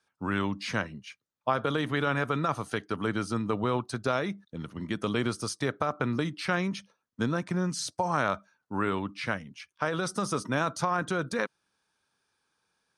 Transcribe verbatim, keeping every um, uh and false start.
real change. I believe we don't have enough effective leaders in the world today, and if we can get the leaders to step up and lead change, then they can inspire real change. Hey listeners, it's now time to adapt.